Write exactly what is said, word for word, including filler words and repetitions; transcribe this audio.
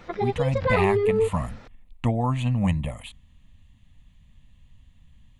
We tried back and front, doors and windows.